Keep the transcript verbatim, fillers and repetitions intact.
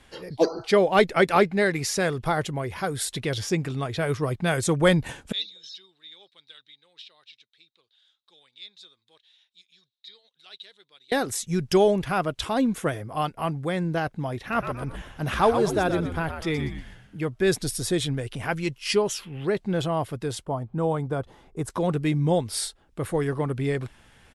Joe, I'd, I'd, I'd nearly sell part of my house to get a single night out right now. So when venues do reopen, there'll be no shortage of people going into them. But you, you don't, like everybody else, you don't have a time frame on, on when that might happen. And, and how, how is that, that impacting, impacting your business decision making? Have you just written it off at this point, knowing that it's going to be months before you're going to be able